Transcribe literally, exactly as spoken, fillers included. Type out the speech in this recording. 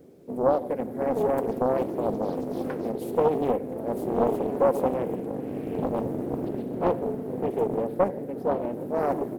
Walk in and pass around the ball somewhere and stay here. That's the lesson. That's the lesson. Oh, appreciate it. Thanks a lot, man.